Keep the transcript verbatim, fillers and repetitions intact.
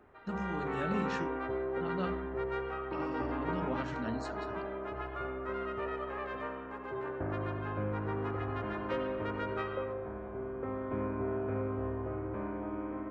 那不年龄是那那啊，那我还是难以想象的。